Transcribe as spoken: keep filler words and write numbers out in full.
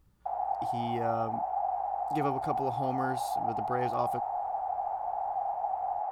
He um, gave up a couple of homers with the Braves off it.